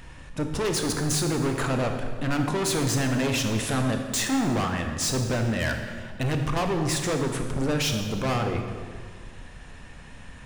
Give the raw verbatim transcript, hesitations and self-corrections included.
The place was considerably cut up, and on closer examination we found that two lions had been there and had probably struggled for possession of the body.